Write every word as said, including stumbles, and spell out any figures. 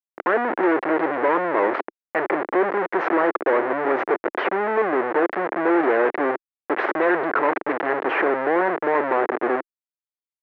One who attended Lon most and confirmed his dislike for him was the peculiar revolting familiarity which Smerdyakov began to show more and more markedly.